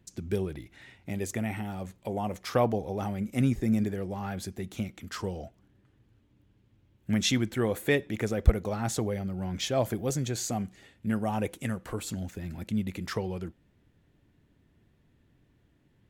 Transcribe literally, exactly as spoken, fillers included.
stability, and is going to have a lot of trouble allowing anything into their lives that they can't control. When she would throw a fit because I put a glass away on the wrong shelf, it wasn't just some neurotic interpersonal thing, like you need to control other